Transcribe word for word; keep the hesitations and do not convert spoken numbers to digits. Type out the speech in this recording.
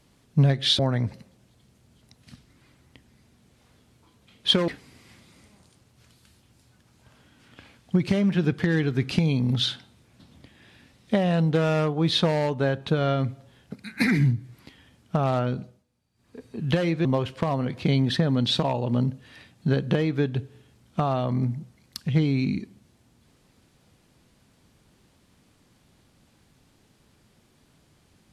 next morning. So we came to the period of the kings, and uh, we saw that uh, uh, David, the most prominent kings, him and Solomon, that David, um, he